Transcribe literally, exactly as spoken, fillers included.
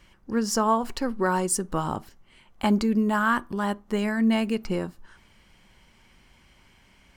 Resolve to rise above and do not let their negative